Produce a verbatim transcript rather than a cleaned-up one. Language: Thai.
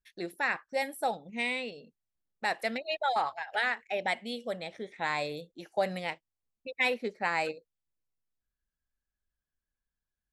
หรือฝากเพื่อนส่งให้แบบจะไม่ได้บอกอะว่าไอ้บัดดี้คนเนี้ยคือใครอีกคนหนึ่งอะที่ให้คือใคร